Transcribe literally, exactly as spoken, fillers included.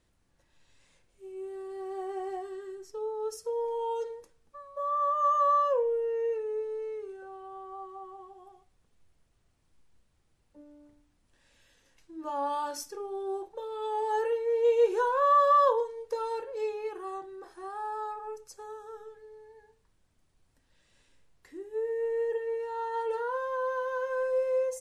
Jesus und Maria Was trug Maria unter ihrem Herzen? Kyrie